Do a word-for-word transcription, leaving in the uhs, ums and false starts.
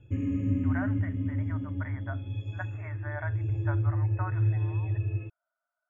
Durante il periodo Breda, la chiesa era adibita a dormitorio femminile